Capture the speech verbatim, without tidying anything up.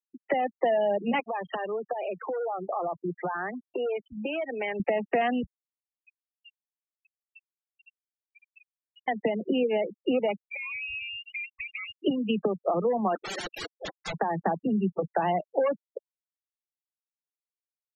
tehát megvásárolta egy holland alapítvány, és bérmentesen évek, évek indított a Róma hatását indította el ott,